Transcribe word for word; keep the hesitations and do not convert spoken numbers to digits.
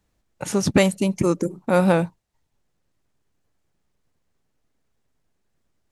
Suspense tem tudo. Aham.